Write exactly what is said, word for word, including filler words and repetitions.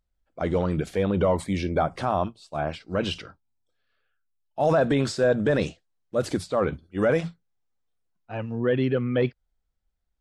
by going to familydogfusion.com slash register. All that being said, Benny, let's get started. You ready? I'm ready to make